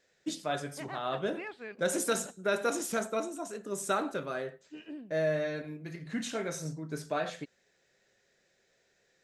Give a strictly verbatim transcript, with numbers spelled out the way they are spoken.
Sichtweise zu habe. Sehr schön. Das ist das, das, das ist das, das ist das Interessante, weil äh, mit dem Kühlschrank, das ist ein gutes Beispiel.